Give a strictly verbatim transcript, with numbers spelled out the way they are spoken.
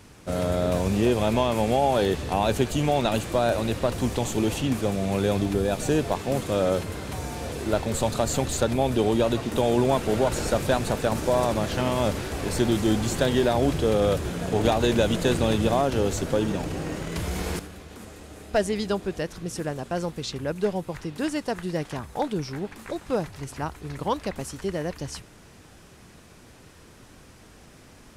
Euh, on y est vraiment à un moment. Et, alors effectivement, on n'arrive pas, on n'est pas tout le temps sur le fil comme on l'est en W R C. Par contre, euh, la concentration que ça demande de regarder tout le temps au loin pour voir si ça ferme, ça ferme pas, machin, euh, essayer de, de distinguer la route euh, pour garder de la vitesse dans les virages, euh, c'est pas évident. Pas évident peut-être, mais cela n'a pas empêché Loeb de remporter deux étapes du Dakar en deux jours. On peut appeler cela une grande capacité d'adaptation.